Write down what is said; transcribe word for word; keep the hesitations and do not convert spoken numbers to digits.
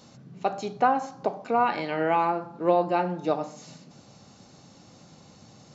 Fajitas Dhokla and Rogan Josh